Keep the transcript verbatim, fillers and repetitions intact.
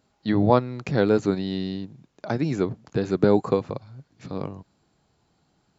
you one careless only I think is a there's a bell curve ah if I'm not wrong